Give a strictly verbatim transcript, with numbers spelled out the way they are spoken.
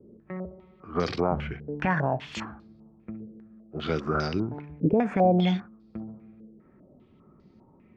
غرافة. كراش. غزال. جزل.